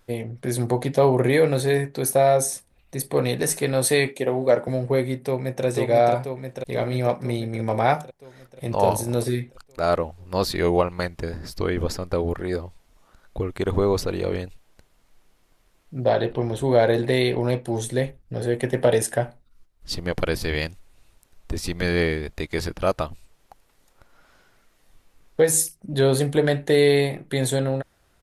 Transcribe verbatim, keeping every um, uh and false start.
Eh, pues un poquito aburrido, no sé, tú estás disponible, es que no sé, quiero jugar como un jueguito mientras llega, llega mi, ma- mi, mi mamá, entonces No, no sé, claro, no, sí, yo igualmente estoy bastante aburrido. Cualquier juego estaría bien. dale, podemos jugar el de uno de puzzle, no sé qué te parezca. Sí me parece bien. Decime de, de qué se trata. Pues yo simplemente pienso en una.